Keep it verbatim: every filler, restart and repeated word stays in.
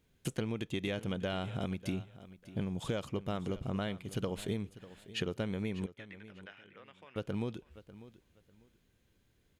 התלמוד את ידיעת המדע האמיתי, הוא מוכיח לא פעם ולא פעמיים כיצד הרופאים של אותם ימים, והתלמוד